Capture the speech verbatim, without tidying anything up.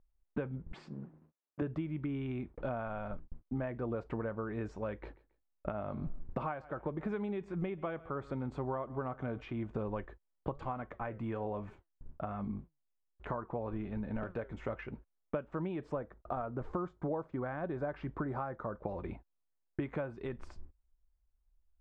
the the D D B uh, Magda list or whatever is like um, the highest Gark level, because I mean it's made by a person, and so we're we're not going to achieve the like platonic ideal of um, card quality in, in our deck construction. But for me, it's like uh, the first dwarf you add is actually pretty high card quality, because it's